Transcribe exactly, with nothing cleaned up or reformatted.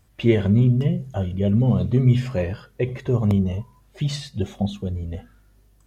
Pierre Ninet a également un demi-frère, Hector Ninet, fils de François Ninet.